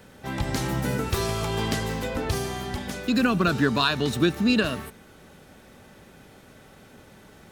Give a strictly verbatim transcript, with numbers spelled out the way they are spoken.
You can open up your Bibles with me to